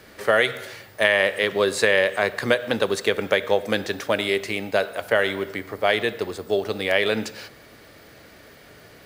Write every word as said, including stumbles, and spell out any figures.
Ferry. Uh, it was uh, a commitment that was given by government in twenty eighteen that a ferry would be provided. There was a vote on the island.